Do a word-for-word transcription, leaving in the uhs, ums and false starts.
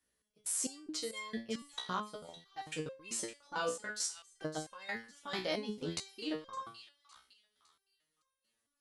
It seemed to Nan impossible, after the recent cloudburst, that the fire could find anything to feed upon.